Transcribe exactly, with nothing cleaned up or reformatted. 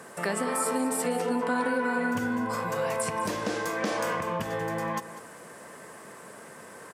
Сказать своим светлым порывом хватит.